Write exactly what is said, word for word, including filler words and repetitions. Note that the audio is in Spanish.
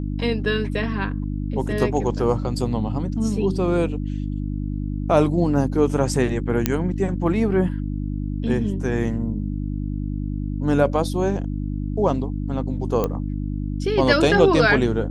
Entonces, ajá, esa es Poquito a la que poco te pasa. vas cansando más. A mí también me gusta ver Sí. alguna que otra serie, pero yo en mi tiempo libre, Ujú. este, me la paso es jugando en la computadora. Sí, ¿te Cuando gusta tengo tiempo jugar? libre.